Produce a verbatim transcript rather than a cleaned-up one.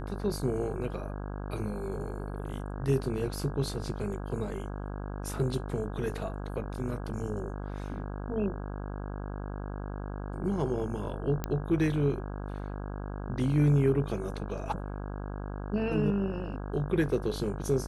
例えばその、なんか、あのーデートの約束をした時間に来ない、さんじゅっぷん遅れたとかってなっても、はい。まあまあまあ、お遅れる理由によるかなとか、うーあの、ん。遅れたとしても別に